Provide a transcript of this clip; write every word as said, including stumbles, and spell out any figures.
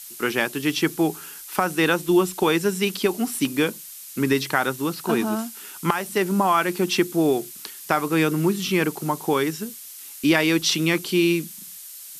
Projeto de, tipo, fazer as duas coisas e que eu consiga me dedicar às duas coisas. Uhum. Mas teve uma hora que eu, tipo, tava ganhando muito dinheiro com uma coisa. E aí eu tinha que